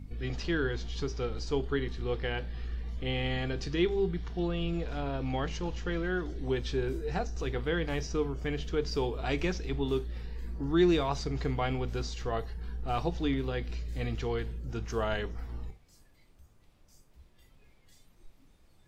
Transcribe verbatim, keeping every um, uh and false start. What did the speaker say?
the interior is just uh, so pretty to look at. And uh, today we'll be pulling a uh, Marshall trailer, which is, it has like a very nice silver finish to it, so I guess it will look really awesome combined with this truck. Uh, hopefully you like and enjoyed the drive.